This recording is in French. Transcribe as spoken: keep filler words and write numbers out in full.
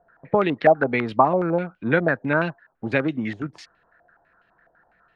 Pas les cartes de baseball, là. Là, maintenant, vous avez des outils.